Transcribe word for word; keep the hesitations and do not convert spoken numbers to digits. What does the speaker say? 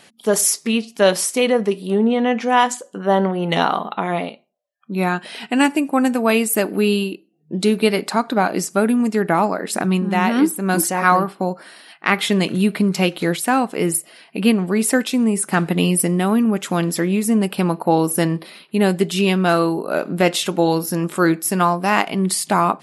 the speech, the State of the Union address, then we know. All right. Yeah. And I think one of the ways that we do get it talked about is voting with your dollars. I mean, mm-hmm. that is the most exactly. powerful action that you can take yourself is, again, researching these companies and knowing which ones are using the chemicals and, you know, the G M O uh, vegetables and fruits and all that, and stop